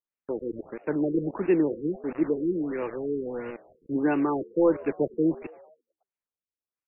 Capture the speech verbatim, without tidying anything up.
Ça demandait beaucoup d'énergie. Au début, il y aurait euh, évidemment pas de personnes qui